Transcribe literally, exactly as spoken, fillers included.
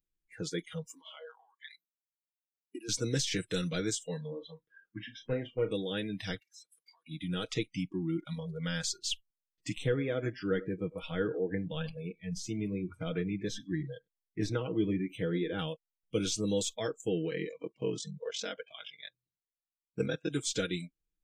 because they come from higher organ. It is the mischief done by this formalism which explains why the line and tactics of the party do not take deeper root among the masses. To carry out a directive of a higher organ blindly and seemingly without any disagreement is not really to carry it out, but is the most artful way of opposing or sabotaging it. The method of studying